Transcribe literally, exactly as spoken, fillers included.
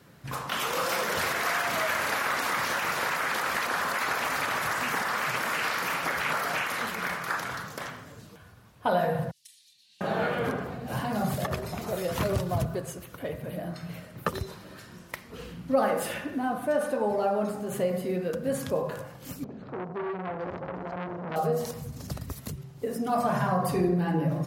Hello. Hang on a second, I've got to get all my bits of paper here. Right, now first of all I wanted to say to you that this book, Love It, is not a how-to manual.